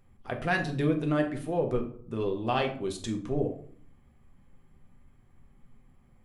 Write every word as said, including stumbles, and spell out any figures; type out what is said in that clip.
I planned to do it the night before, but the light was too poor.